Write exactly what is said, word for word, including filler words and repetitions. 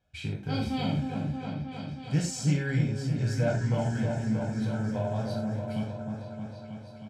Appreciate this. Mm-hmm. This series is that moment in the Wizard of Oz when people